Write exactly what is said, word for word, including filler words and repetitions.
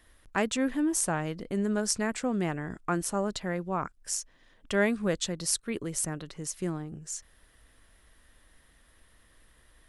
I drew him aside in the most natural manner on solitary walks, during which I discreetly sounded his feelings.